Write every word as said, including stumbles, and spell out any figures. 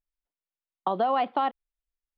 Although I thought